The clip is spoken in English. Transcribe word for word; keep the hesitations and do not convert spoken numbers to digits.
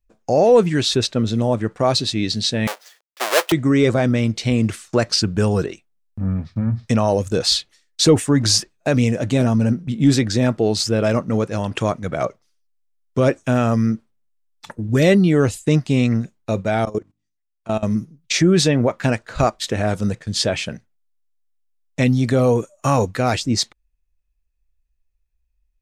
all of your systems and all of your processes and saying, to what degree have I maintained flexibility mm-hmm. in all of this? So for, ex- I mean, again, I'm going to use examples that I don't know what the hell I'm talking about. But um, when you're thinking about um, choosing what kind of cups to have in the concession, and you go, oh gosh, these